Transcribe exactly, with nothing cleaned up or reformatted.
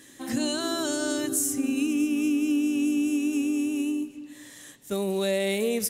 could see the waves